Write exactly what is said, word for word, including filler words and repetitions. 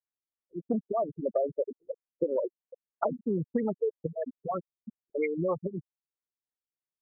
It's been fun to the bank that it's been like, I've seen pretty much the man once. I mean, no,